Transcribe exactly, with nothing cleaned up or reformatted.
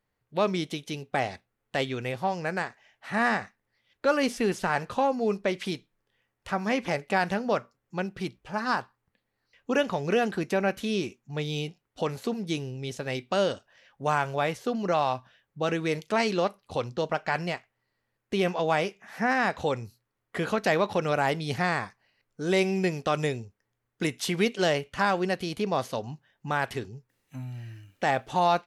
ว่ามีจริงๆแปดแต่อยู่ในห้องนั้นน่ะห้าก็เลยสื่อสารข้อมูลไปผิดทำให้แผนการทั้งหมดมันผิดพลาดเรื่องของเรื่องคือเจ้าหน้าที่มีพลซุ่มยิงมีสไนเปอร์วางไว้ซุ่มรอบริเวณใกล้รถขนตัวประกันเนี่ยเตรียมเอาไว้ห้าคนคือเข้าใจว่าคนร้ายมีห้าเล็งหนึ่งต่อหนึ่งปลิดชีวิตเลยถ้าวินาทีที่เหมาะสมมาถึงแต่พอ